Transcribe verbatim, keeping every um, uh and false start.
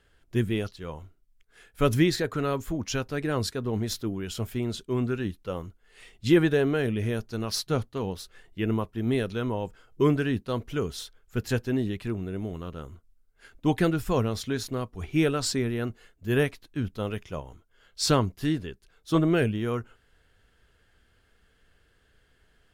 Det vet jag. För att vi ska kunna fortsätta granska de historier som finns under ytan ger vi dig möjligheten att stötta oss genom att bli medlem av Under ytan plus för trettionio kronor i månaden. Då kan du förhandslyssna på hela serien direkt utan reklam, samtidigt som det möjliggör